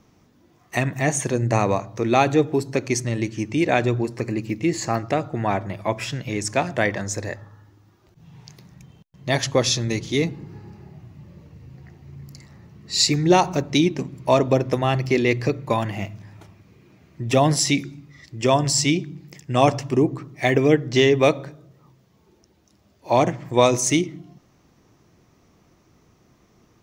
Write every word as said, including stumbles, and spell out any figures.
M S Randhawa. तो लाजो पुस्तक किसने लिखी थी? लाजो पुस्तक लिखी थी शांता कुमार ने। ऑप्शन ए इसका राइट आंसर है। नेक्स्ट क्वेश्चन देखिए, शिमला अतीत और वर्तमान के लेखक कौन हैं? John C John C Northbrook, Edward जे बक और वॉल्सी